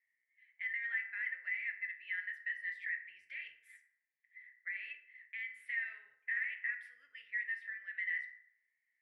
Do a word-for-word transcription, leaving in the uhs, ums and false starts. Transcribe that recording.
And they're like, by the way, I'm going to be on this business trip these dates, right? And so I absolutely hear this from women as